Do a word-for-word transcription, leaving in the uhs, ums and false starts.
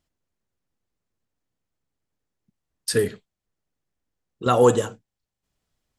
Sí, la olla.